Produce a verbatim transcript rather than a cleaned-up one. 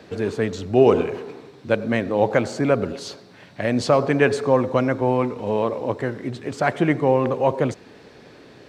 They say it's bol. That means vocal syllables. In South India, it's called konakol, or okay, it's, it's actually called vocal